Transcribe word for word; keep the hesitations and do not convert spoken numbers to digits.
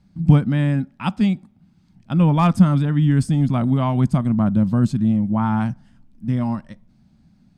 But, man, I think, I know a lot of times every year it seems like we're always talking about diversity and why they aren't